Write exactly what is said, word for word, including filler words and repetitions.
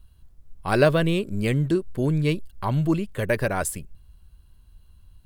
அலவனே ஞெண்டு பூஞை அம்புலி கடகராசி